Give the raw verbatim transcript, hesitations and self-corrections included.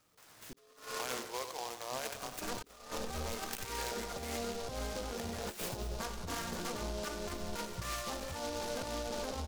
I would work all night until